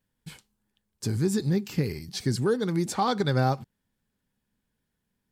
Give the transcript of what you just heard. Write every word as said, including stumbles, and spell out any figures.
to visit Nick Cage, because we're going to be talking about